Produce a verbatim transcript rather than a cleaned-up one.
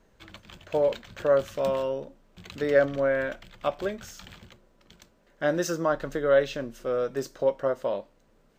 port profile VMware uplinks. And this is my configuration for this port profile.